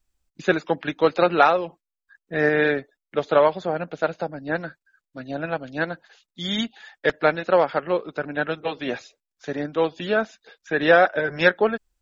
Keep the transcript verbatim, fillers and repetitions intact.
y se les complicó el traslado. Eh, los trabajos se van a empezar hasta mañana, mañana en la mañana, y el plan es trabajarlo, terminarlo en dos días. Sería en dos días, sería eh, miércoles